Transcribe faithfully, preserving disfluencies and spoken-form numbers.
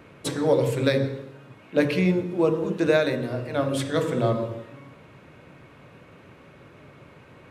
iskaga wada filayn laakiin waan u dadaalaynaa inaanu iskaga filaano